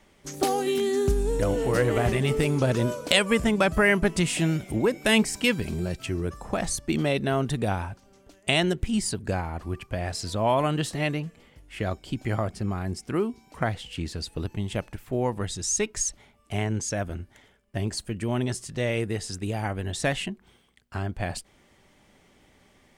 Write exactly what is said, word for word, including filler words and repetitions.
For you. Don't worry about anything, but in everything by prayer and petition, with thanksgiving, let your requests be made known to God. And the peace of God, which passes all understanding, shall keep your hearts and minds through Christ Jesus. Philippians chapter four, verses six and seven. Thanks for joining us today. This is the Hour of Intercession. I'm Pastor